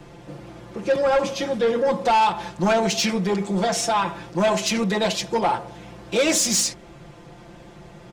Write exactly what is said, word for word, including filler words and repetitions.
Porque não é o estilo dele montar, não é o estilo dele conversar, não é o estilo dele articular. Esses